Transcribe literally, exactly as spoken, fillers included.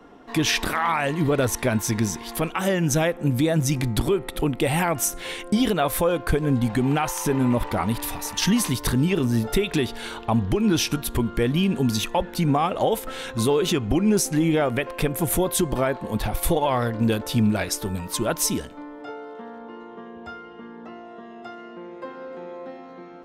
Gestrahlt über das ganze Gesicht. Von allen Seiten werden sie gedrückt und geherzt. Ihren Erfolg können die Gymnastinnen noch gar nicht fassen. Schließlich trainieren sie täglich am Bundesstützpunkt Berlin, um sich optimal auf solche Bundesliga-Wettkämpfe vorzubereiten und hervorragende Teamleistungen zu erzielen.